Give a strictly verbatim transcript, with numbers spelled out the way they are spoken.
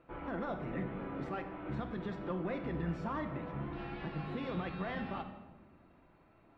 I don't know, Peter. It's like something just awakened inside me. I can feel my grandpa...